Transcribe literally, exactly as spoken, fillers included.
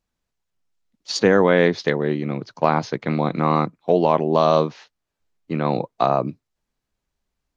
Stairway, Stairway, you know, it's classic and whatnot. Whole lot of love, you know, um,